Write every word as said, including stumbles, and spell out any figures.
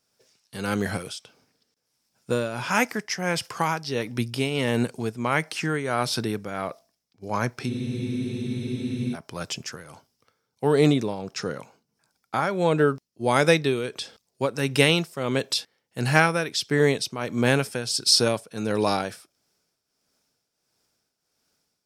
and I'm your host. The Hiker Trash project began with my curiosity about why people Appalachian Trail, or any long trail. I wondered why they do it, what they gain from it, and how that experience might manifest itself in their life.